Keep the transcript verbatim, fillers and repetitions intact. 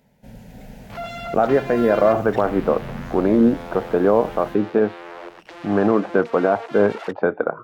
L'àvia feia arròs de quasi tot: conill, costelló, salsitxes, menuts de pollastre, etcètera.